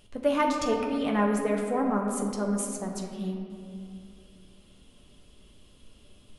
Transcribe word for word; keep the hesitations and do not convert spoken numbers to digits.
But they had to take me, and I was there four months until Missus Spencer came.